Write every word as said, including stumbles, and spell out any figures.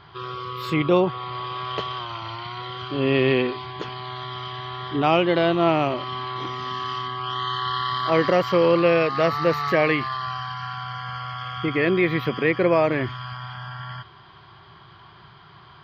ਸੀਡੋ ਤੇ ਨਾਲ ਜਿਹੜਾ ਨਾ अल्ट्रासोल दस दस चाली ठीक है, इनकी असीं स्प्रे करवा रहे हैं।